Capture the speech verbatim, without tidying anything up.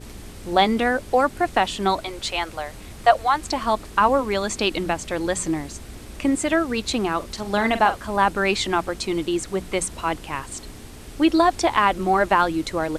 lender, or professional in Chandler that wants to help our real estate investor listeners, consider reaching out to learn about collaboration opportunities with this podcast. We'd love to add more value to our listeners.